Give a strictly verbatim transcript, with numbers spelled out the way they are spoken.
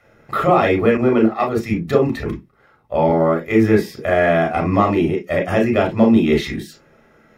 cry when women obviously dumped him? Or is it uh, a mummy, uh, has he got mummy issues?